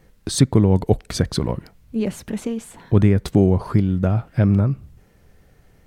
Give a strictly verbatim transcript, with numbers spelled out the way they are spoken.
psykolog och sexolog. Yes, precis. Och det är två skilda ämnen?